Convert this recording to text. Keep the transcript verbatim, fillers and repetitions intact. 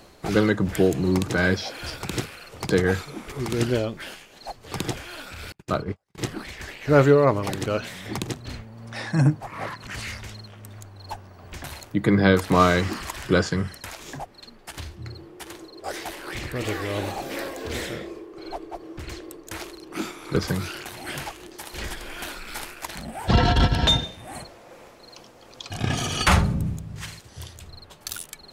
I'm gonna make a bolt move, dash. There. You go down. Slightly. Can I have your armor when you die? You can have my blessing. What have your armor? Blessing.